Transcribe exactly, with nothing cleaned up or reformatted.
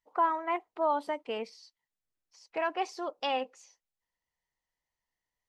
busca una esposa que es, creo que es su ex,